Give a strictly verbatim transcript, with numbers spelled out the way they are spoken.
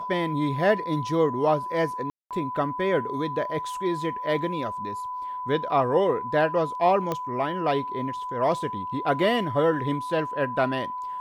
pain he had endured was as nothing compared with the exquisite agony of this. With a roar that was almost lion-like in its ferocity, he again hurled himself at the man,